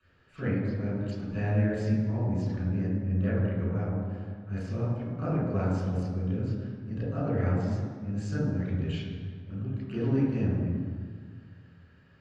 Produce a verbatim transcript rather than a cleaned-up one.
frames, but there's the bad air seem always to come in and never to go out. I saw through other glassless windows into other houses in a similar condition and looked giddily dim.